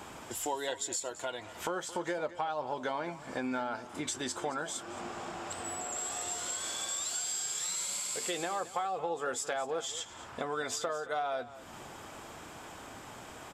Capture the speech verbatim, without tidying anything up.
before we actually start cutting. First we'll get a pilot hole going in uh, each of these corners. Okay, now our pilot holes are established, and we're going to start uh,